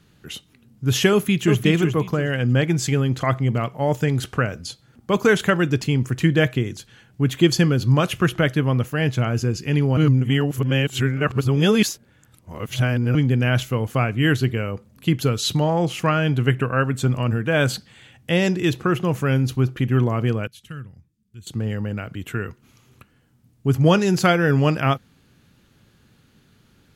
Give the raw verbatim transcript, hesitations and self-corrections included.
The show features, show features David Beauclair and Megan Sealing talking about all things Preds. Beauclair's covered the team for two decades, which gives him as much perspective on the franchise as anyone who moving to Nashville five years ago, keeps a small shrine to Victor Arvidsson on her desk, and is personal friends with Peter Laviolette's turtle. This may or may not be true. With one insider and one out...